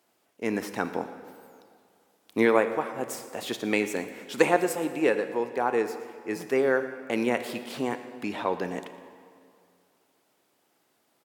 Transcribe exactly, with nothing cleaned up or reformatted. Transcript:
in this temple. And you're like, wow, that's that's just amazing. So they have this idea that both God is, is there and yet he can't be held in it.